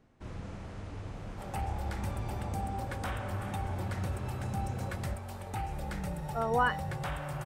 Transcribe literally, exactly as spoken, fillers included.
Uh, what?